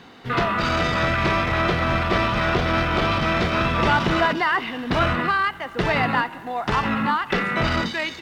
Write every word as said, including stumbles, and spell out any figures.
About blue at night and the mud pot, that's the way I like it more often than not. It's great.